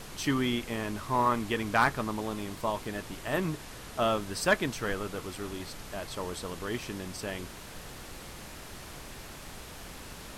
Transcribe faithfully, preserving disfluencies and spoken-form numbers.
Chewie and Han getting back on the Millennium Falcon at the end of the second trailer that was released at Star Wars Celebration and saying,